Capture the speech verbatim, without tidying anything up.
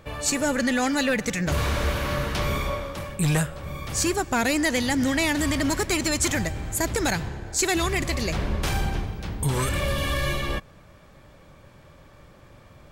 ശിവ അവിടുന്ന് ലോൺ വല്ലതും എടുത്തിട്ടുണ്ടോ? ഇല്ല. ശിവ പറയുന്നതെല്ലാം നുണയാണെന്ന് നിന്റെ മുഖത്ത് എഴുതി വെച്ചിട്ടുണ്ട്. സത്യം പറ, ശിവ ലോൺ എടുത്തിട്ടില്ലേ?